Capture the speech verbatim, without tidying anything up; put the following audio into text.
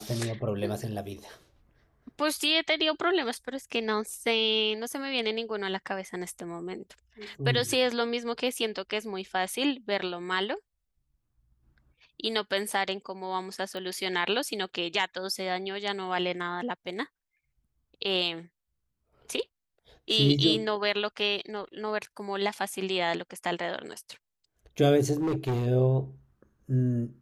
tenido problemas en la vida. Pues sí, he tenido problemas, pero es que no sé, no se me viene ninguno a la cabeza en este momento. Pero sí Mm, es lo mismo que siento que es muy fácil ver lo malo y no pensar en cómo vamos a solucionarlo, sino que ya todo se dañó, ya no vale nada la pena. Eh, sí, y, Sí, y yo, no ver lo que, no, no ver como la facilidad de lo que está alrededor nuestro. yo a veces me quedo, mm,